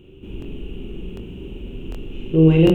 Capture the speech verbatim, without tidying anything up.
รู้ไหมเรื่อง